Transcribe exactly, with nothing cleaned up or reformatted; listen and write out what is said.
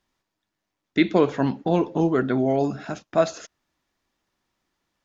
People from all over the world have passed